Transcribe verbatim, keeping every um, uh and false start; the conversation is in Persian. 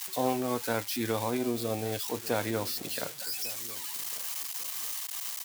آن را در جیره‌های روزانه خود دریافت می‌کردند.